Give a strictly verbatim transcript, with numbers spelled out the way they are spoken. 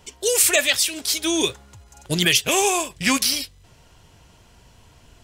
Ouf, la version de Kidou. On imagine... Oh, Yogi.